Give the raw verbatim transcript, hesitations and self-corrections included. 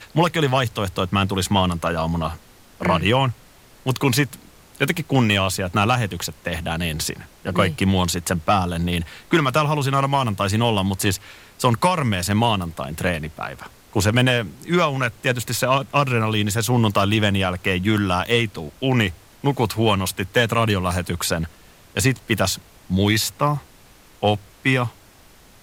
Mullekin oli vaihtoehto, että mä en tulisi maanantai-aamuna radioon. Mm. Mutta kun sitten jotenkin kunnia-asia, että nämä lähetykset tehdään ensin ja kaikki niin. muu on sitten sen päälle, niin kyllä mä täällä halusin aina maanantaisin olla, mutta siis se on karmea se maanantain treenipäivä. Kun se menee yöunet, tietysti se adrenaliini, se sunnuntai liven jälkeen jyllää, ei tuu uni, nukut huonosti, teet radiolähetyksen ja sit pitäisi muistaa, oppia,